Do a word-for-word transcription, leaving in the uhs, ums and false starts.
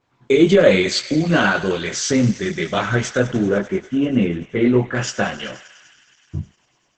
Ella es una adolescente de baja estatura que tiene el pelo castaño.